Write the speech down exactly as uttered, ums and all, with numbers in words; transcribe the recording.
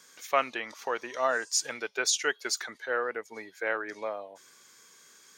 Funding for the arts in the district is comparatively very low.